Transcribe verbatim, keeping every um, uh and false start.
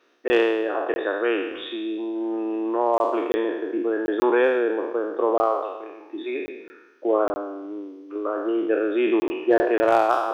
eh, a que serveix. Si no apliquem aquest tipus de mesures, ens podem trobar el dos mil vint-i-sis, quan la llei de residus ja quedarà